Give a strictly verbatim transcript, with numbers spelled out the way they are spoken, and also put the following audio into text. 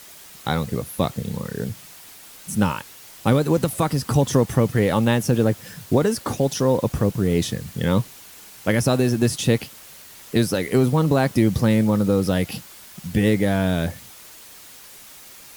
I don't give a fuck anymore, dude. It's not. Like, what, what the fuck is cultural appropriate on that subject? Like, what is cultural appropriation, you know? Like, I saw this this chick. It was like, it was one black dude playing one of those, like, big, uh,